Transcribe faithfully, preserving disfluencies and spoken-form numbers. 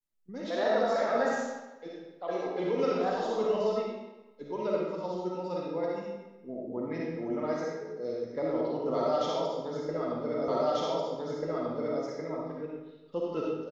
ماشي، بني ادم صحي بس. طب الجمله اللي بتلخص وجهه نظري، الجمله اللي بتلخص وجهه نظري دلوقتي، و- وان انت واللي انا عايزك آه، تتكلم او ترد بعدها، عشان اصلا مش عايز اتكلم عن امبابي، انا عايز اتكلم عن امبابي، انا عايز اتكلم عن فكره خطه